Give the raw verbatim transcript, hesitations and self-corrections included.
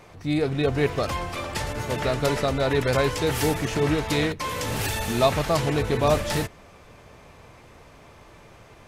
की अगली अपडेट पर इस वक्त जानकारी सामने आ रही है। बहराइच से दो किशोरियों के लापता होने के बाद